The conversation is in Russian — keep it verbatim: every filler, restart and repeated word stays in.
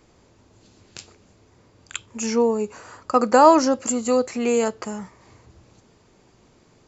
джой когда уже придет лето